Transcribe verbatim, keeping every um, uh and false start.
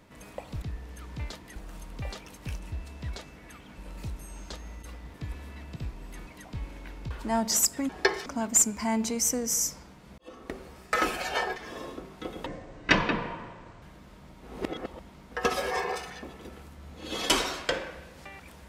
Now to sprinkle over some pan juices.